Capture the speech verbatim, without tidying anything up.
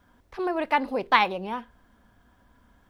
ทำไมบริการห่วยแตกอย่างเงี้ย